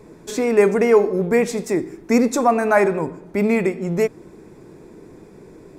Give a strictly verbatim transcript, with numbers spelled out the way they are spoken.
റഷ്യയിൽ എവിടെയോ ഉപേക്ഷിച്ച് തിരിച്ചു വന്നെന്നായിരുന്നു പിന്നീട് ഇദ്ദേഹം